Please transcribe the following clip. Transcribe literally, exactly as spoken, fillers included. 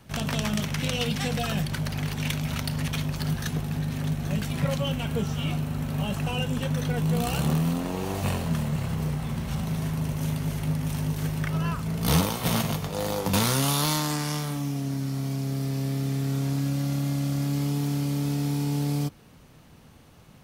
Pantalano Kijovičové. Menší problém na koši, ale stále může pokračovat.